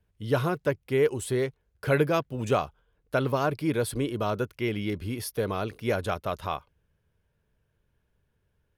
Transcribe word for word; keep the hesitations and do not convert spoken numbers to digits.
یہاں تک کہ اسے کھڈگا پوجا، تلوار کی رسمی عبادت کے لیے بھی استعمال کیا جاتا تھا۔